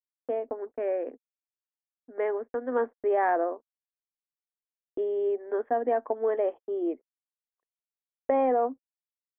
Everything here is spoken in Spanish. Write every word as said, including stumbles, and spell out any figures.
que como que me gustan demasiado y no sabría cómo elegir, pero